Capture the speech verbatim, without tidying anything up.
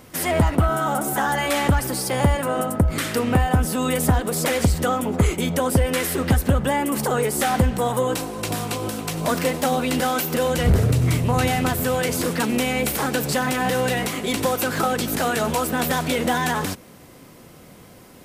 Jak boss, ale jebaś to ścierwo. Tu melanżujesz albo siedzisz w domu. I to, że nie szukasz problemów, to jest żaden powód. Od krętowin do strudy, moje mazury, szukam miejsca do zgrzania rury. I po co chodzić, skoro można zapierdalać?